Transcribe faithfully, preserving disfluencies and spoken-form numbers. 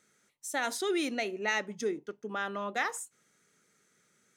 Sa sowi nayi laabi joyi tottuma nogas.